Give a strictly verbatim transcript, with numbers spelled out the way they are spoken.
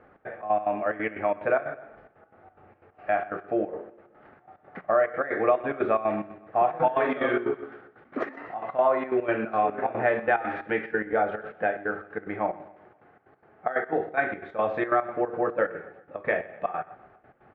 Um, are you going to be home today? After four. All right, great. What I'll do is um, I'll call you. I'll call you when um, I'm heading down. Just make sure you guys are that you're going to be home. All right, cool. Thank you. So I'll see you around four, four thirty. Okay. Bye.